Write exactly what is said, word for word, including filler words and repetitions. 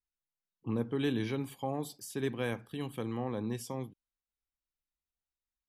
On appelait les jeunes France célébrèrent triomphalement la naissance du